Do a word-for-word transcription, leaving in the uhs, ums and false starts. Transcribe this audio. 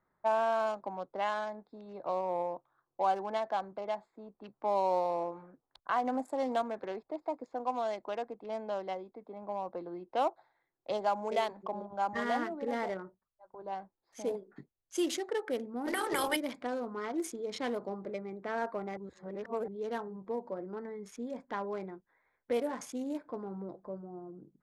está como tranqui o, o alguna campera así tipo... Ay, no me sale el nombre, pero ¿viste estas que son como de cuero que tienen dobladito y tienen como peludito? Eh, gamulán, como un gamulán Ah, hubiera quedado claro, espectacular, sí. sí. Sí, yo creo que el mono No, no no hubiera estado mal si ella lo complementaba con algo, le volviera un poco. El mono en sí está bueno, pero así es como, mu- como